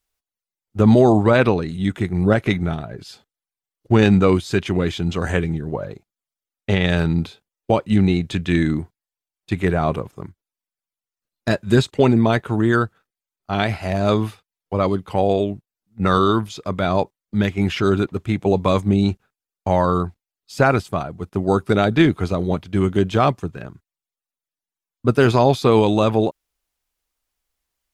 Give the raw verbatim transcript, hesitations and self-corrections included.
the more readily you can recognize when those situations are heading your way and what you need to do to get out of them. At this point in my career, I have what I would call nerves about making sure that the people above me are satisfied with the work that I do, because I want to do a good job for them. But there's also a level